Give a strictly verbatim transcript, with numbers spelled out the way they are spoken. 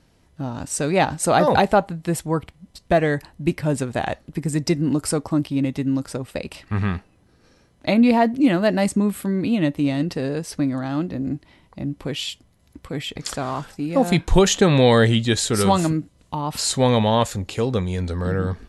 Uh, so yeah, so oh. I, I thought that this worked better because of that, because it didn't look so clunky and it didn't look so fake. Mm-hmm. And you had, you know, that nice move from Ian at the end to swing around and, and push push Ixta off the... Uh, well, if he pushed him more, he just sort swung of... Swung him off. Swung him off and killed him. Ian's a murderer. Mm-hmm.